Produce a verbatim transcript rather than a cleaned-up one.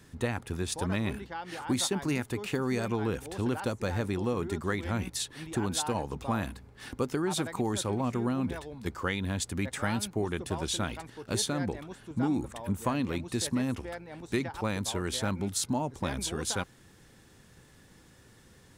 adapt to this demand. We simply have to carry out a lift to lift up a heavy load to great heights to install the plant. But there is, of course, a lot around it. The crane has to be transported to the site, assembled, moved, and finally dismantled. Big plants are assembled, small plants are assembled.